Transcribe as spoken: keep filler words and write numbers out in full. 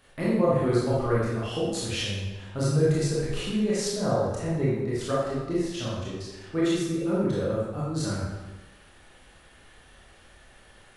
Anyone who has operated a Holtz machine has noticed a peculiar smell attending disrupted discharges, which is the odour of ozone.